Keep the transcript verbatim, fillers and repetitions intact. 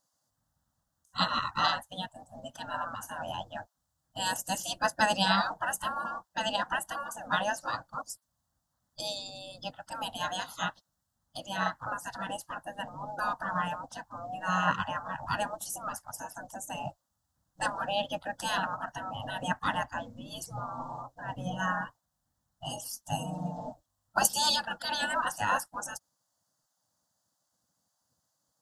Ah, ah, es que ya te entendí que nada más sabía yo. Este sí, pues pediría un préstamo, pediría préstamos en varios bancos y yo creo que me iría a viajar. Iría a conocer varias partes del mundo, probaría mucha comida, haría, mu- haría muchísimas cosas antes de, de morir. Yo creo que a lo mejor también haría paracaidismo, haría, este, pues sí, yo creo que haría demasiadas cosas.